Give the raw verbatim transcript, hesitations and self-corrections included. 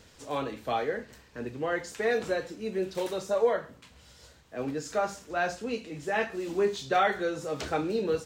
on a fire, and the Gemara expands that to even Todas Ha'or. And we discussed last week exactly which dargas of chamimus